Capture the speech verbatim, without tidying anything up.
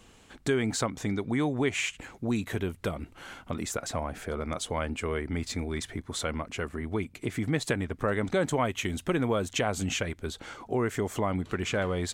doing something that we all wish we could have done. At least that's how I feel, and that's why I enjoy meeting all these people so much every week. If you've missed any of the programmes, go into iTunes, put in the words Jazz and Shapers, or if you're flying with British Airways,